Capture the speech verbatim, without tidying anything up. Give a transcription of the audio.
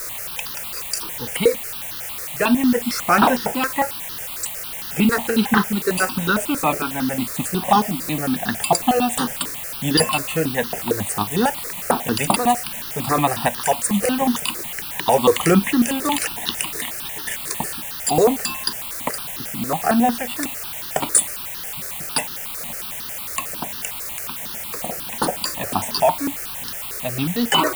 Okay. Dann ein bisschen spannend, was ich gesagt habe. Wie natürlich nicht mit den ganzen Löffel, sondern wenn wir nicht zu viel brauchen, gehen wir mit einem Topferlöffel. Die wird dann schön jetzt verrührt. Dann sieht man das. Dann haben wir nachher Tropfenbildung, also Klümpchenbildung. Und noch ein Löffelchen. Etwas trocken. Dann nehmen wir hier.